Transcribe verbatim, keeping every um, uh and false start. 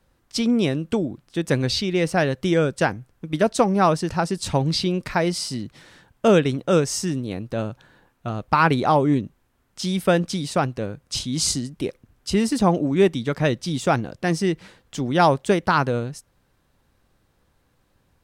今年度就整个系列赛的第二站，比较重要的是它是重新开始二零二四年的呃巴黎奥运积分计算的起始点，其实是从五月底就开始计算了，但是主要最大的